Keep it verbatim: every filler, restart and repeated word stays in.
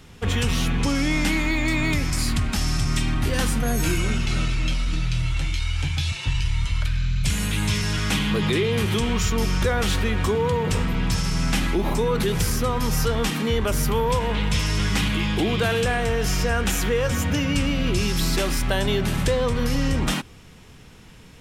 Хочешь быть, я знаю. Мы греем душу каждый год, уходит солнце в небосвод, и, удаляясь от звезды, все станет белым.